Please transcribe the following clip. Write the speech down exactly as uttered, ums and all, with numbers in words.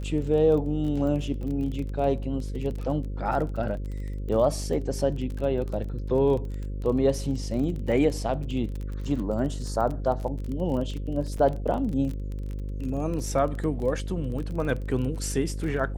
tiver algum lanche pra me indicar aí que não seja tão caro, cara, eu aceito essa dica aí, ó, cara, que eu tô, tô meio assim, sem ideia, sabe, de, de lanche, sabe, tá faltando um lanche aqui na cidade pra mim. Mano, sabe que eu gosto muito, mano, é porque eu não sei se tu já